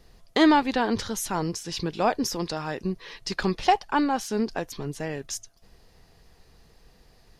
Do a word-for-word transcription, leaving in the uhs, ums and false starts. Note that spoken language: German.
Immer wieder interessant, sich mit Leuten zu unterhalten, die komplett anders sind als man selbst.